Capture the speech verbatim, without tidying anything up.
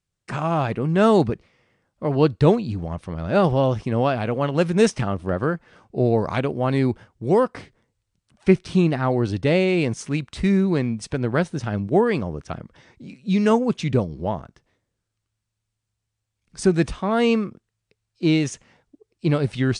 God, I don't know, but, or what don't you want from my life? Oh, well, you know what? I don't want to live in this town forever, or I don't want to work fifteen hours a day and sleep two and spend the rest of the time worrying all the time. You, you know what you don't want. So the time is, you know, if you're